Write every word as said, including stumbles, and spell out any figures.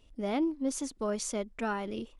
Then Missus Boyce said dryly,